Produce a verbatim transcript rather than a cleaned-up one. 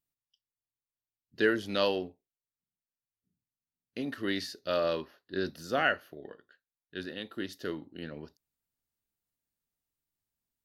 there's no increase of the desire for work. There's an increase to, you know, with